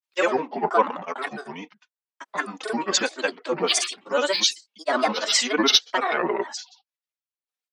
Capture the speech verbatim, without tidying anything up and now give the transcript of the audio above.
Té un contorn arrodonit amb unes estructures fibroses i amb les fibres paral·leles.